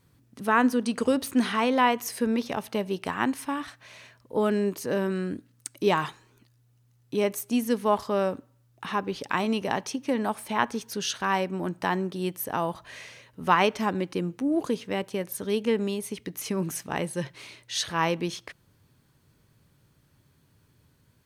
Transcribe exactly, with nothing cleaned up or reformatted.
waren so die gröbsten Highlights für mich auf der Veganfach. Und ähm, ja, jetzt diese Woche habe ich einige Artikel noch fertig zu schreiben und dann geht es auch weiter mit dem Buch. Ich werde jetzt regelmäßig, beziehungsweise schreibe ich